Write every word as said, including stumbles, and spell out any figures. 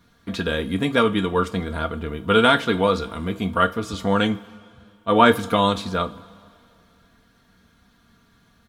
today. You think that would be the worst thing that happened to me, but it actually wasn't. I'm making breakfast this morning. My wife is gone. She's out